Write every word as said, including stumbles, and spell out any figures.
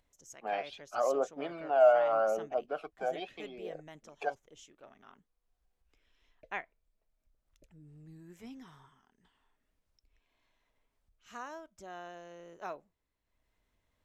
a psychiatrist, a social worker, a friend, somebody, because there could be a mental health issue going on. All right, moving on. How does, oh,